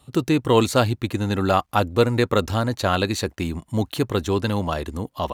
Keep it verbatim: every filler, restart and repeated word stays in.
ത്വത്തെ പ്രോത്സാഹിപ്പിക്കുന്നതിനുള്ള അക്ബറിന്റെ പ്രധാന ചാലകശക്തിയും മുഖ്യപ്രചോദനവുമായിരുന്നു അവ.